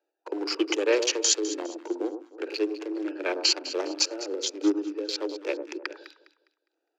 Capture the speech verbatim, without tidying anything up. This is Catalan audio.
Com ho suggereix el seu nom comú, presenten una gran semblança a les llúdrigues autèntiques.